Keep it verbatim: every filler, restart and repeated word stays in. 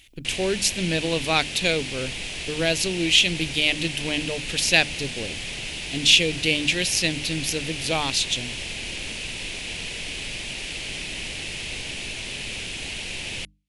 but towards the middle of October, the resolution began to dwindle perceptibly and showed dangerous symptoms of exhaustion.